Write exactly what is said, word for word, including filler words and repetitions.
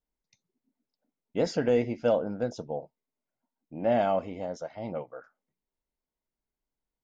Yesterday he felt invincible; now he has a hangover.